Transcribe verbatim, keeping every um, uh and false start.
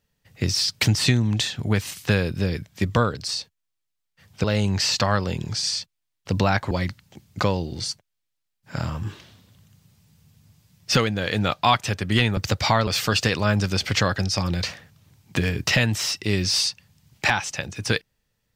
is consumed with the, the, the birds, the laying starlings, the black-white gulls. Um, so in the in the octet at the beginning, the, the parlous first eight lines of this Petrarchan sonnet, the tense is past tense. It's a